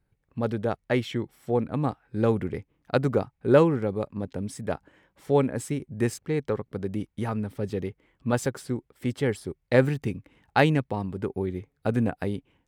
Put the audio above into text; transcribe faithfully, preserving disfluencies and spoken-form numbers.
ꯃꯗꯨꯗ ꯑꯩꯁꯨ ꯐꯣꯟ ꯑꯃ ꯂꯧꯔꯨꯔꯦ ꯑꯗꯨꯒ ꯂꯧꯔꯨꯔꯕ ꯃꯇꯝꯁꯤꯗ ꯐꯣꯟ ꯑꯁꯤ ꯗꯤꯁꯄ꯭ꯂꯦ ꯇꯧꯔꯛꯄꯗꯗꯤ ꯌꯥꯝꯅ ꯐꯖꯔꯦ ꯃꯁꯛꯁꯨ ꯐꯤꯆꯔꯁꯨ ꯑꯦꯚ꯭ꯔꯤꯊꯤꯡ ꯑꯩꯅ ꯄꯥꯝꯕꯗꯣ ꯑꯣꯏꯔꯦ ꯑꯗꯨꯅ ꯑꯩ